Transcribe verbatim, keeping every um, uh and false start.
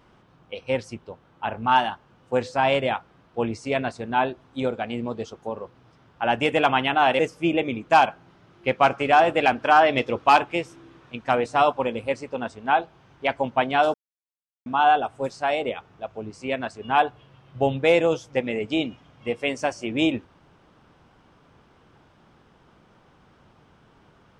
Ejército, Armada, Fuerza Aérea, Policía Nacional y organismos de socorro. A las diez de la mañana daré desfile militar que partirá desde la entrada de Metroparques, encabezado por el Ejército Nacional y acompañado por la Armada, la Fuerza Aérea, la Policía Nacional, Bomberos de Medellín, Defensa Civil,